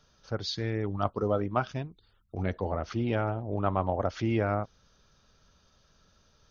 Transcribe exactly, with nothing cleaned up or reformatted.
hacerse una prueba de imagen, una ecografía, una mamografía.